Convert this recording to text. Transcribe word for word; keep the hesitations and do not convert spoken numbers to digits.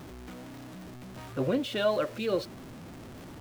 The wind chill or feels